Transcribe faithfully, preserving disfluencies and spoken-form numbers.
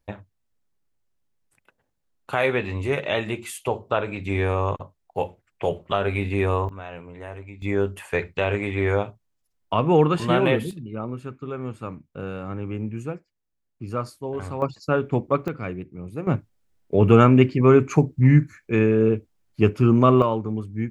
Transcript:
Kaybedince eldeki stoklar gidiyor. O toplar gidiyor, mermiler gidiyor, tüfekler gidiyor. Abi orada şey Bunların oluyor değil hepsi. mi? Yanlış hatırlamıyorsam e, hani beni düzelt. Biz aslında o Evet. savaşta sadece toprak da kaybetmiyoruz değil mi? O dönemdeki böyle çok büyük e, yatırımlarla aldığımız büyük